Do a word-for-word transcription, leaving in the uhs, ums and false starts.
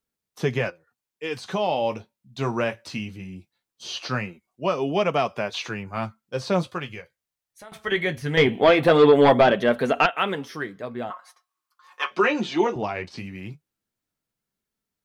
together. It's called DirecTV Stream. What what about that stream, huh? That sounds pretty good. Sounds pretty good to me. Why don't you tell me a little bit more about it, Jeff? Because I'm intrigued, I'll be honest. It brings your live T V